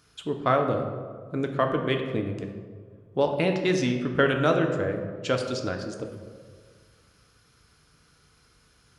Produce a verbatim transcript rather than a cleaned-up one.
were piled up, and the carpet made clean again, while Aunt Izzy prepared another tray just as nice as the first.